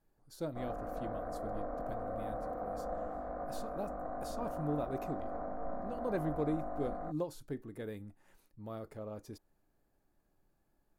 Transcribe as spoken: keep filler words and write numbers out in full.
certainly after a few months when you're dependent on the antibodies. Aside, that, aside from all that, they kill you. Not not everybody, but lots of people are getting myocarditis.